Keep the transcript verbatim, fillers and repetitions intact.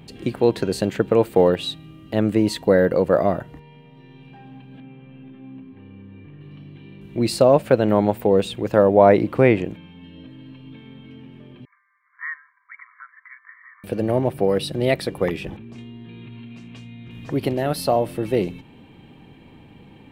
equal to the centripetal force mv squared over r. We solve for the normal force with our y equation. For the normal force in the x equation. We can now solve for v.